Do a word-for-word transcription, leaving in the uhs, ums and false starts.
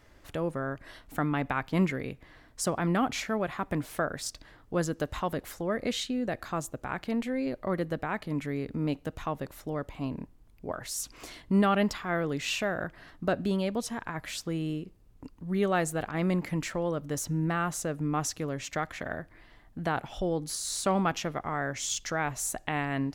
over from my back injury. So I'm not sure what happened first. Was it the pelvic floor issue that caused the back injury, or did the back injury make the pelvic floor pain worse? Not entirely sure, but being able to actually realize that I'm in control of this massive muscular structure that holds so much of our stress and